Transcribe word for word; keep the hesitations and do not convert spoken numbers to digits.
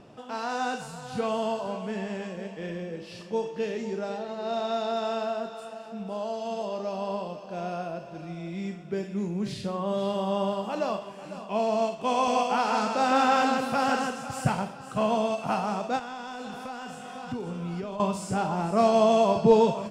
از جام عشق و غیرت ما را قدری بنوشان. حالا آقا ابوالفضل سقا ابوالفضل دنیا سراب و